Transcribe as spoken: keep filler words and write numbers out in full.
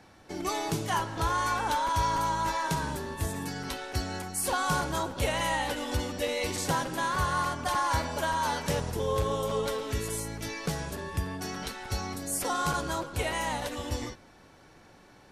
Nunca mais, só não quero deixar nada pra depois. Só não quero